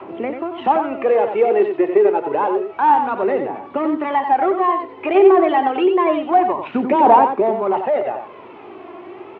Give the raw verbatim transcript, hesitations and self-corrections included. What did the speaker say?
Son creaciones de seda natural Ana Bolena. Contra las arrugas, crema de lanolina y huevo. Su cara como la seda.